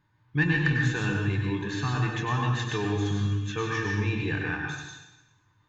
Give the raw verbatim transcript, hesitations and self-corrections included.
Many concerned people decided to uninstall some social media apps.